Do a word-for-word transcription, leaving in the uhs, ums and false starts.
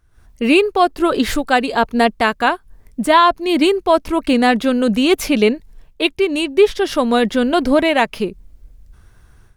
ঋণপত্র ইস্যুকারী আপনার টাকা, যা আপনি ঋণপত্র কেনার জন্য দিয়েছিলেন, একটি নির্দিষ্ট সময়ের জন্য ধরে রাখে।